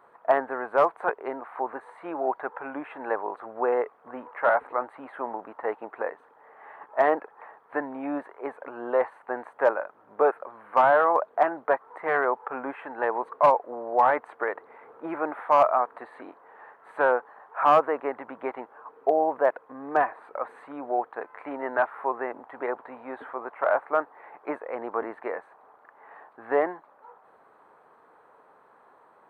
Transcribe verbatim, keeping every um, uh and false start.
And the results are in for the seawater pollution levels where the Triathlon Sea Swim will be taking place. And the news is less than stellar. Both viral and bacterial pollution levels are widespread, even far out to sea. So how they're going to be getting all that mass of seawater clean enough for them to be able to use for the triathlon is anybody's guess. Then